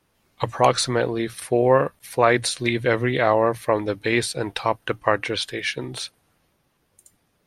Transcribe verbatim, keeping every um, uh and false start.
Approximately four flights leave every hour from the base and top departure stations.